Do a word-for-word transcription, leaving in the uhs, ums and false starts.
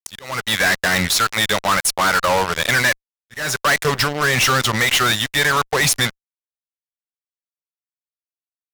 You don't want to be that guy, and you certainly don't want it splattered all over the internet. The guys at Brightco Jewelry Insurance will make sure that you get a replacement